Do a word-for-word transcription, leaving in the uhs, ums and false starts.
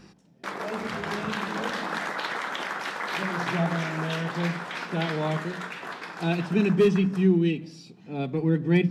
Thank you for being here. Ladies and gentlemen, America, Scott Walker. Uh, it's been a busy few weeks, uh, but we're grateful.